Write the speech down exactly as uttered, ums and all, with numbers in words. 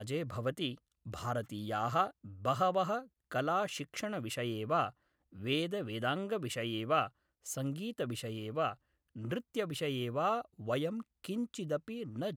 अजय भवति भारतीयाः बहवः कलाशिक्षणविषये वा वेदवेदाङ्गविषये वा सङ्गीतविषये वा नृत्यविषये वा वयं किञ्चिदपि न